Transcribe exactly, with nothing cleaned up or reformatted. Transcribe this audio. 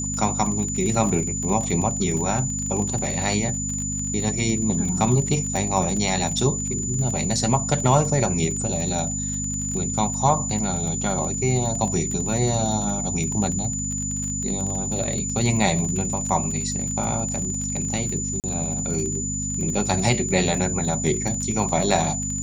không không chỉ không được remote remote nhiều quá, tôi cũng thấy vậy hay á. Thì là khi mình Ừm. không nhất thiết phải ngồi ở nhà làm suốt, kiểu nó vậy nó sẽ mất kết nối với đồng nghiệp, với lại là mình không khó có thể là trao đổi cái công việc được với ờ, đồng nghiệp của mình á. Thì, ờ, với lại có những ngày mình lên văn phòng thì sẽ có cảm cảm thấy được là ừ mình có cảm thấy được đây là nơi mình làm việc á, chứ không phải là